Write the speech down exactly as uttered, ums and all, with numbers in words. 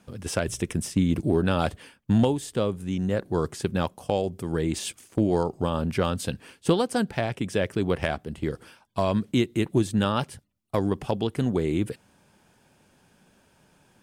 decides to concede or not, most of the networks have now called the race for Ron Johnson. So let's unpack exactly what happened here. Um, it, it was not a Republican wave.